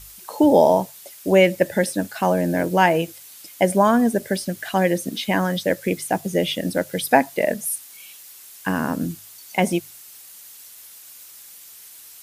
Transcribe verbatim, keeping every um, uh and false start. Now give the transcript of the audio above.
cool with the person of color in their life, as long as the person of color doesn't challenge their presuppositions or perspectives. Um, as you